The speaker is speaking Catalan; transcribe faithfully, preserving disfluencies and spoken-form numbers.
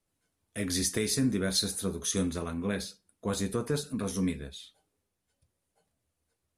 Existeixen diverses traduccions a l'anglès, quasi totes resumides.